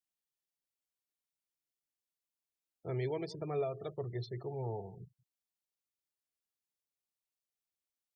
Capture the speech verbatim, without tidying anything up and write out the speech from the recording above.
A mí igual me sienta mal la otra porque soy como,